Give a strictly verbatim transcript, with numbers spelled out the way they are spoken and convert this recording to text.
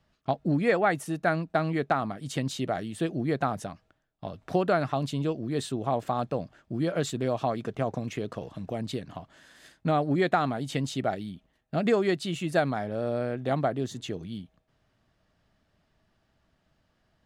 好，五月外资当当月大买一千七百亿，所以五月大涨。哦，波段行情就五月十五号发动，五月二十六号一个跳空缺口很关键哈。那五月大买一千七百亿，然后六月继续再买了两百六十九亿。